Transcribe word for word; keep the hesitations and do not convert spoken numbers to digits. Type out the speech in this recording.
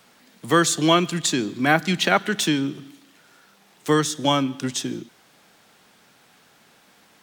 verse one through two. Matthew chapter two, verse one through two.